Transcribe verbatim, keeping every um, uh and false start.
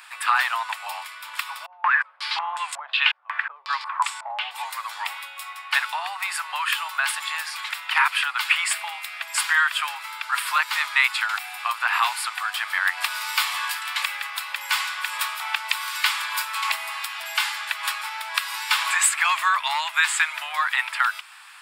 and tie it on the wall. The wall is full of witches, pilgrims from all over the world. And all these emotional messages capture the peaceful, spiritual, reflective nature of the House of Virgin Mary. Discover all this and more in Turkey.